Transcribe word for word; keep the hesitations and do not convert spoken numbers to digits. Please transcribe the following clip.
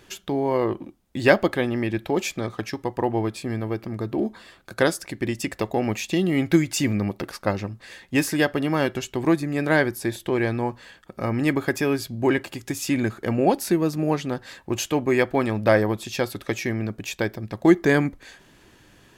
что я, по крайней мере, точно хочу попробовать именно в этом году как раз-таки перейти к такому чтению интуитивному, так скажем. Если я понимаю то, что вроде мне нравится история, но э, мне бы хотелось более каких-то сильных эмоций, возможно, вот чтобы я понял, да, я вот сейчас вот хочу именно почитать там такой темп,